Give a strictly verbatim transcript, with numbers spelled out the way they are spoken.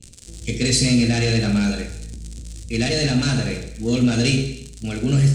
que crece en el área de la madre. El área de la madre, World Madrid, como algunos